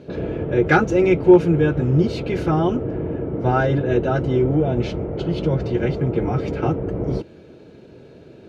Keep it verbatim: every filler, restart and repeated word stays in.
Äh, ganz enge Kurven werden nicht gefahren, weil äh, da die E U einen Strich durch die Rechnung gemacht hat. Ich